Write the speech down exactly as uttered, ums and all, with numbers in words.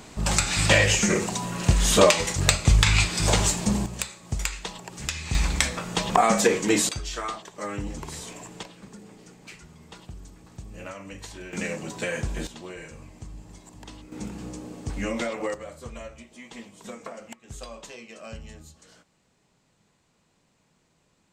extra. So I'll take me some chopped onions and I'll mix it in there with that as well. You don't gotta worry about sometimes you, you can sometimes you can saute your onions